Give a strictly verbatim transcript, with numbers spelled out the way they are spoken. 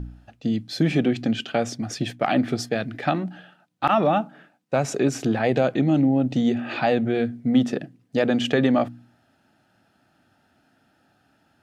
die Psyche durch den Stress massiv beeinflusst werden kann. Aber das ist leider immer nur die halbe Miete. Ja, denn stell dir mal